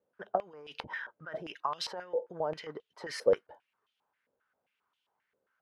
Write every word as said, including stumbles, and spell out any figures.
awake, but he also wanted to sleep.